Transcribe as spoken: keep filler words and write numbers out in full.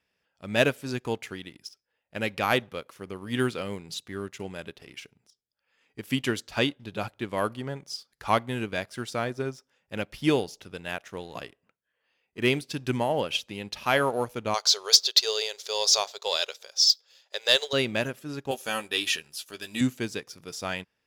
a metaphysical treatise, and a guidebook for the reader's own spiritual meditations. It features tight deductive arguments, cognitive exercises, and appeals to the natural light. It aims to demolish the entire orthodox Aristotelian philosophical edifice, and then lay metaphysical foundations for the new physics of the science.